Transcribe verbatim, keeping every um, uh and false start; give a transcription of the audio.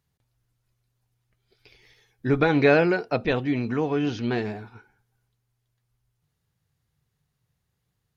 Le Bengale a perdu une glorieuse mère.